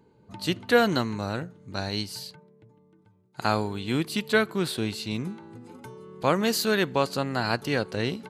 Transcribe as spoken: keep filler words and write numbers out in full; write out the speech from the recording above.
चित्र नम्बर बाइस। आऊ यो चित्रको सोइसिन परमेश्वरले वचन हाती हतै